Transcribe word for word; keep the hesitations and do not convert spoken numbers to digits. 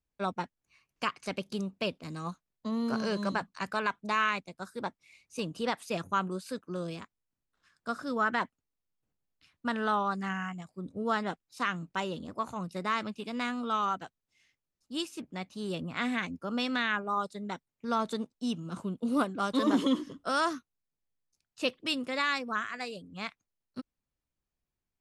เราแบบกะจะไปกินเป็ดอะเนาะอืมก็เอออืมก็แบบอ่ะก็รับได้แต่ก็คือแบบสิ่งที่แบบเสียความรู้สึกเลยอะก็คือว่าแบบมันรอนานอะคุณอ้วนแบบสั่งไปอย่างเงี้ยก็ของจะได้บางทีก็นั่งรอแบบยี่สิบนาทีอย่างเงี้ยอาหารก็ไม่มารอจนแบบรอจนอิ่มอะคุณอ้วนรอจนแบบเออเช็คบิลก็ได้วะอะไรอย่างเงี้ย